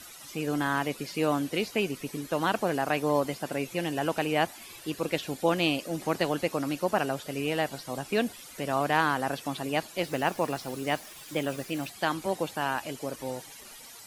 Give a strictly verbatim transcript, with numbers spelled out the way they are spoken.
Ha sido una decisión triste y difícil tomar por el arraigo de esta tradición en la localidad y porque supone un fuerte golpe económico para la hostelería y la restauración, pero ahora la responsabilidad es velar por la seguridad de los vecinos. Tampoco está el cuerpo